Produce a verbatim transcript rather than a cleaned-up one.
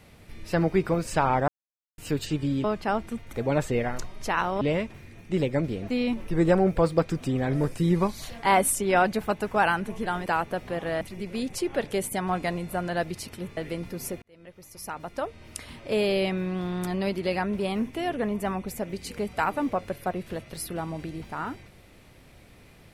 Siamo qui con Sara, C V. Oh, ciao a tutti. Buonasera. Ciao. Le di Lega Ambiente. Sì. Ti vediamo un po' sbattutina, il motivo? Eh sì, oggi ho fatto quaranta chilometri per tre D Bici perché stiamo organizzando la bicicletta il ventuno settembre, questo sabato, e um, noi di Lega Ambiente organizziamo questa biciclettata un po' per far riflettere sulla mobilità.